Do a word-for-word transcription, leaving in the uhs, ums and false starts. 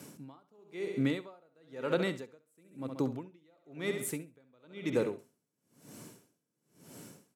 ಮಾಧೋಗೆ ಮೇವಾರದ ಎರಡನೇ ಜಗತ್ ಸಿಂಗ್ ಮತ್ತು ಬುಂಡಿಯ ಉಮೇದ್ ಸಿಂಗ್ ಬೆಂಬಲ ನೀಡಿದರು.